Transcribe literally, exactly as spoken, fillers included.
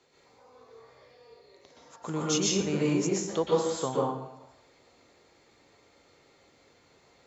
включи плейлист топ сто